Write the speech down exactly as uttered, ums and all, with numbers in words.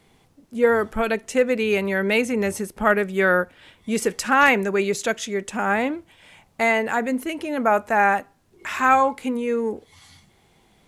your productivity and your amazingness is part of your use of time, the way you structure your time. And I've been thinking about that. How can you